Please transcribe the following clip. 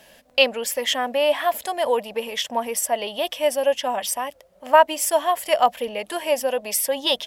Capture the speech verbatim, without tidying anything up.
امروز سه‌شنبه هفتم اردیبهشت ماه سال هزار و چهارصد و بیست و هفتم آپریل دو هزار و بیست و یک